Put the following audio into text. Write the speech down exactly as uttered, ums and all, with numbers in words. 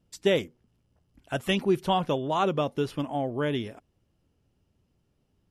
State. I think we've talked a lot about this one already.